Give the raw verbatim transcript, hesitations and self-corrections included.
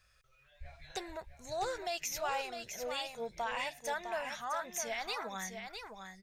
The law makes who I am illegal, but I have done no harm to anyone.